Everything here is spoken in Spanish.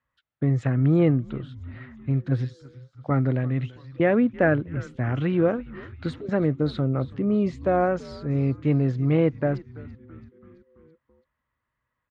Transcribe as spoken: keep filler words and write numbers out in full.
pensamientos. Entonces, cuando la energía vital está arriba, tus pensamientos son optimistas, eh, tienes metas,